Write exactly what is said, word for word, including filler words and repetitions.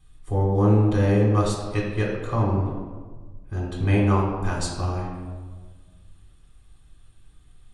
For one day must it yet come, and may not pass by.